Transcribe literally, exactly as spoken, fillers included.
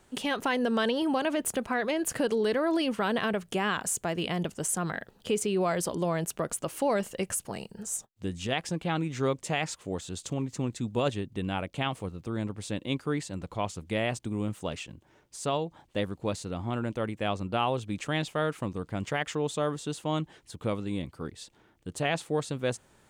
can't find the money, one of its departments could literally run out of gas by the end of the summer. K C U R's Lawrence Brooks the fourth explains. The Jackson County Drug Task Force's twenty twenty-two budget did not account for the three hundred percent increase in the cost of gas due to inflation. So they've requested one hundred thirty thousand dollars be transferred from their contractual services fund to cover the increase. The task force invests